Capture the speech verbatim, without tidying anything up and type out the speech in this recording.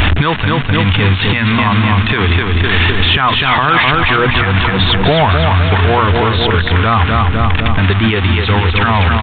Milton, Milton in his hymn on nativity, shouts harsh Puritan scorn before a blister condemned, and the deity is overthrown.